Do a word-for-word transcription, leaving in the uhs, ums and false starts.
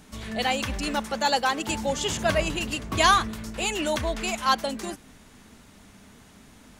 NIA की team अब पता लगाने की कोशिश कर रही है कि क्या इन लोगों के आतंकियों